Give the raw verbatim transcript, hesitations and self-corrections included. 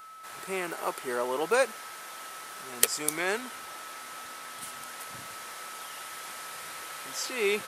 pan up here a little bit and zoom in and see